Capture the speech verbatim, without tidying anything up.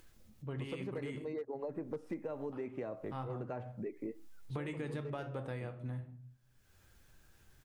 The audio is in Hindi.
बड़ी तो सबसे पहले तो मैं ये कहूंगा कि बस्सी का वो देखिए, आप एक पॉडकास्ट देखिए, बड़ी गजब बात बताई आपने।